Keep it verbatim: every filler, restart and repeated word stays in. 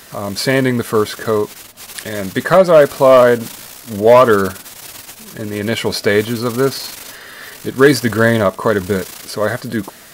um, sanding the first coat. And because I applied water in the initial stages of this, it raised the grain up quite a bit. So I have to do